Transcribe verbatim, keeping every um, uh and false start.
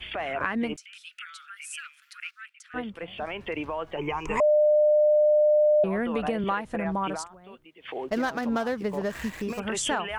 offerte espressamente rivolte agli under and begin life in a modest way, and let my mother visit us and see for herself.